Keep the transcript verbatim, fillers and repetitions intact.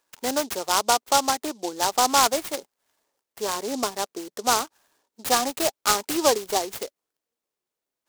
પ્રશ્નનો જવાબ આપવા માટે બોલાવવામાં આવે છે ત્યારે મારા પેટમાં જાણે કે આંટી વળી જાય છે.